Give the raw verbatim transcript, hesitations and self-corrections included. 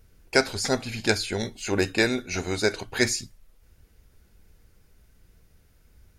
Quatre simplifications sur lesquelles je veux être précis.